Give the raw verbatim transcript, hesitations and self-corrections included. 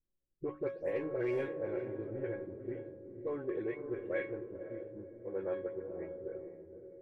Durch das Einbringen einer isolierenden Schicht sollen die elektrisch leitenden Schichten voneinander getrennt werden.